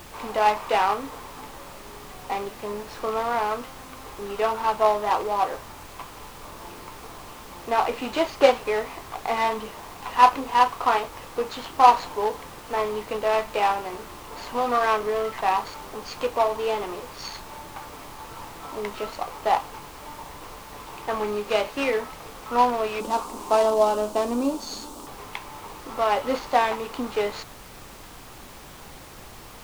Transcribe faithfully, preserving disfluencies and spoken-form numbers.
You can dive down, and you can swim around, and you don't have all that water. Now, if you just get here and happen to have clank, which is possible, then you can dive down and swim around really fast and skip all the enemies. And just like that. And when you get here, normally you'd have to fight a lot of enemies, but this time you can just